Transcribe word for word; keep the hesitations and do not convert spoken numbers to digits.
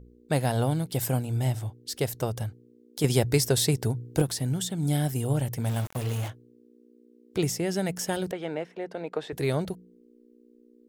«Μεγαλώνω και φρονιμεύω», σκεφτόταν, και η διαπίστωσή του προξενούσε μια αδιόρατη μελαγχολία. Πλησίαζαν εξάλλου τα γενέθλια των εικοσιτριών του